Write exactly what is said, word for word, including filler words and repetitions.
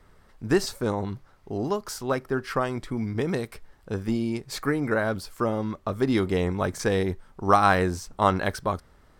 This film looks like they're trying to mimic the screen grabs from a video game, like, say, Rise on Xbox.